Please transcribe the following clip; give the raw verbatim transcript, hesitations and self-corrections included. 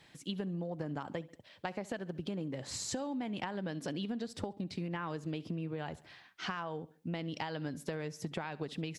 It's even more than that. Like, like I said at the beginning, there's so many elements, and even just talking to you now is making me realize how many elements there is to drag, which makes